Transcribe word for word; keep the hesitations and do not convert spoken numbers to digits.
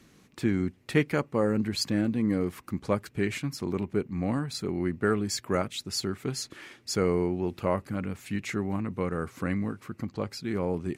to take up our understanding of complex patients a little bit more. So we barely scratch the surface. So we'll talk on a future one about our framework for complexity, all of the